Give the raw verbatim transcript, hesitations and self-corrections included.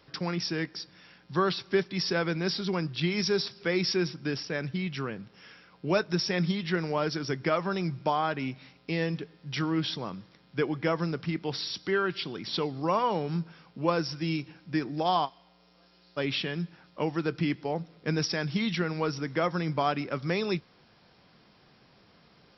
twenty-six, verse fifty-seven. This is when Jesus faces the Sanhedrin. What the Sanhedrin was is a governing body in Jerusalem that would govern the people spiritually. So Rome was the, the law legislation over the people, and the Sanhedrin was the governing body of mainly